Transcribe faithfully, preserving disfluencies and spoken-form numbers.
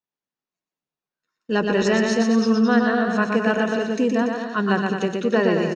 La presència musulmana va quedar reflectida amb l'arquitectura d'edificis.